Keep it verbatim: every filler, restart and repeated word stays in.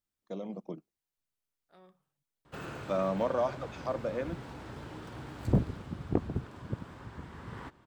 الكلام ده كله. اه. فمره واحده الحرب قامت.